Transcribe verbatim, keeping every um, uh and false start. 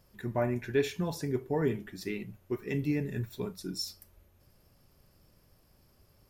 combining traditional Singaporean cuisine with Indian influences.